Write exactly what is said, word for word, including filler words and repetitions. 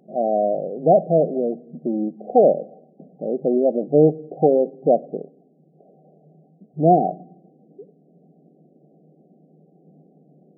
uh, that part was the chorus. Okay? So you have a verse-chorus structure. Now,